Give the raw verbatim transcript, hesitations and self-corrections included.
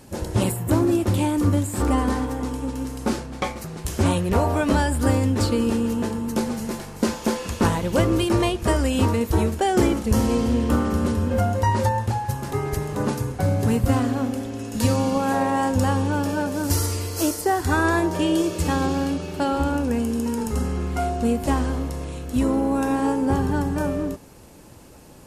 If only a canvas sky hanging over a muslin cheek, but it wouldn't be make-believe if you believed in me. Without your love, it's a honky-tonk parade. Without your